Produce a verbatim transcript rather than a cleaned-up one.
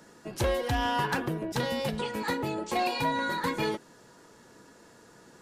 amince ya amince kin amince ya amince